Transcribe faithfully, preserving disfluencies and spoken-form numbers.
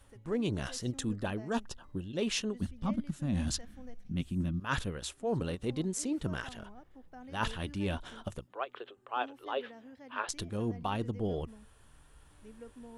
bringing us into direct relation with public affairs, making them matter as formerly they didn't seem to matter. That idea of the bright little private life has to go by the board.